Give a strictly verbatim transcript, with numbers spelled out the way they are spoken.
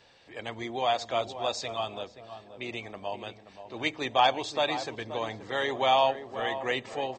And we will ask God's blessing on the meeting in a moment. The weekly Bible studies have been going very well, very grateful